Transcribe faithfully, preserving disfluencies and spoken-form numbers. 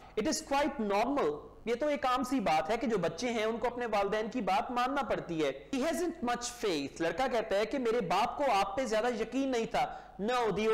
It is quite normal, ये तो एक आम सी बात है कि जो बच्चे हैं उनको अपने वालिदैन की बात मानना पड़ती है। He hasn't much faith, लड़का कहता है कि मेरे बाप को आप पे ज्यादा यकीन नहीं था। No, the